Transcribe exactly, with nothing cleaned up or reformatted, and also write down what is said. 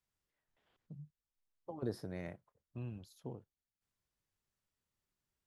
そうですね。うん、そう。